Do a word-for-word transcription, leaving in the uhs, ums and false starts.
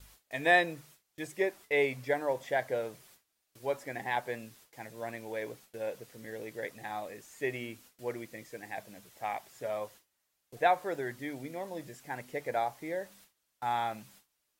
And then just get a general check of what's going to happen kind of running away with the, the Premier League right now is City. What do we think is going to happen at the top? So without further ado, we normally just kind of kick it off here. Um,